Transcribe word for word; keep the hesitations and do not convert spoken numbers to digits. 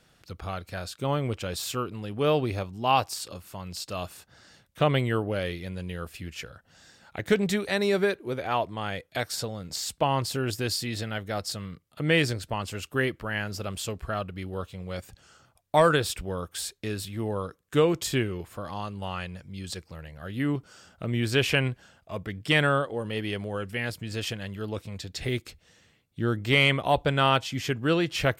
the podcast going, which I certainly will. We have lots of fun stuff coming your way in the near future. I couldn't do any of it without my excellent sponsors this season. I've got some amazing sponsors, great brands that I'm so proud to be working with. ArtistWorks is your go-to for online music learning. Are you a musician, a beginner, or maybe a more advanced musician, and you're looking to take your game up a notch? You should really check